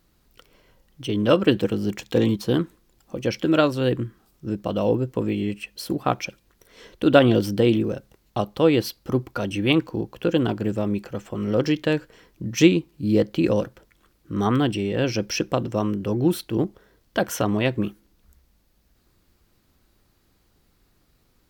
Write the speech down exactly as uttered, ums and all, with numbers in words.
Dzień dobry, drodzy czytelnicy, chociaż tym razem wypadałoby powiedzieć słuchacze. Tu Daniel z Daily Web, a to jest próbka dźwięku, który nagrywa mikrofon Logitech G Yeti Orb. Mam nadzieję, że przypadł Wam do gustu, tak samo jak mi.